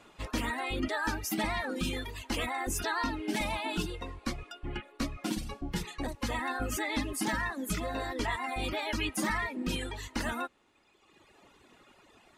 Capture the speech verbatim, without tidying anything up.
Kind of spell you cast on me. A thousand stars collide every time you come.